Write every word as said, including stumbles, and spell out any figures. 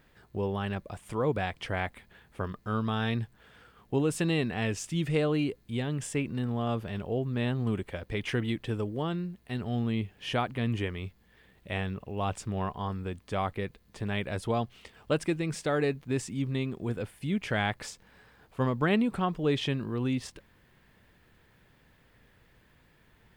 We'll line up a throwback track from Ermine. We'll listen in as Steve Haley, Young Satan in Love, and Old Man Ludica pay tribute to the one and only Shotgun Jimmy, and lots more on the docket tonight as well. Let's get things started this evening with a few tracks from a brand new compilation released